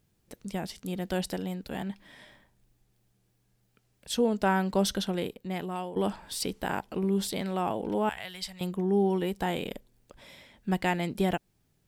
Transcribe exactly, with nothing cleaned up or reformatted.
ja sit niiden toisten lintujen suuntaan, koska se oli, ne laulo sitä Lucyn laulua, eli se niinku luuli, tai mäkään en tiedä,